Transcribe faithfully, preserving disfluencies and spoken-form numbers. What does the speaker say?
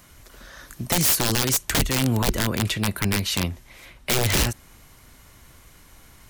This solo is twittering without internet connection, and has